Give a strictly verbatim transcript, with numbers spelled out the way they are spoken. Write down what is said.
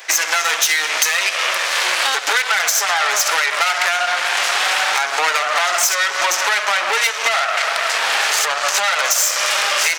It's another June day. The Broodmount Siren's Grey Maca and Moylan Banter was bred by William Burke from Thurles in